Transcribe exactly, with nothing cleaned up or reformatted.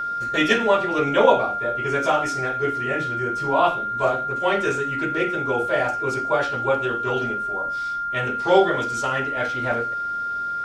They didn't want people to know about that because that's obviously not good for the engine to do it too often. But the point is that you could make them go fast. It was a question of what they were building it for. And the program was designed to actually have it